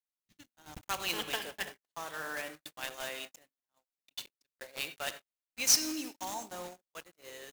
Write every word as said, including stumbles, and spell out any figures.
um, probably in the wake of Harry Potter and Twilight and now Fifty Shades of Grey. But we assume you all know what it is.